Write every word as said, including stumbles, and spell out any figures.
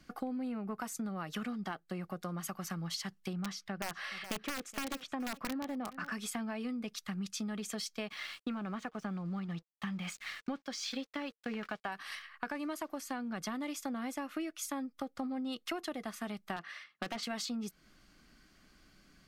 公務員を動かすのは世論だということを雅子さんもおっしゃっていましたが、え今日お伝えできたのはこれまでの赤木さんが歩んできた道のり、そして今の雅子さんの思いの一端です。もっと知りたいという方、赤木雅子さんがジャーナリストの相沢冬樹さんとともに共著で出された私は真実